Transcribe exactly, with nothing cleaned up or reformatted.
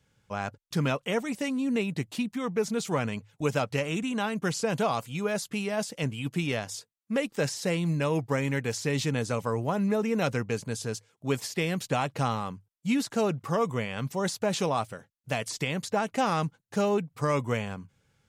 app to mail everything you need to keep your business running with up to eighty-nine percent off U S P S and U P S. Make the same no-brainer decision as over one million other businesses with Stamps dot com. Use code PROGRAM for a special offer. That's Stamps dot com, code PROGRAM.